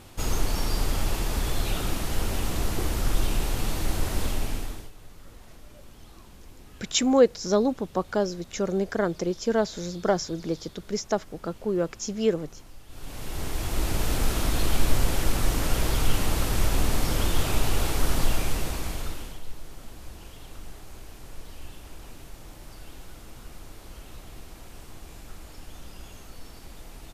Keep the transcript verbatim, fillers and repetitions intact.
Почему эта залупа показывает черный экран? Третий раз уже сбрасывает, блядь, эту приставку. Какую активировать?